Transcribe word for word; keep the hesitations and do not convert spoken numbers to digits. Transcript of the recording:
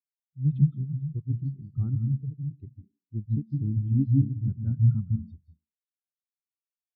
مےٚ چھُ برٛونٛہہ پکنٕکِس اِمکانس مُتعلق فِکر ییٚمہِ سۭتۍ سٲنۍ چیٖز کُنہِ مقدار کم گژھِ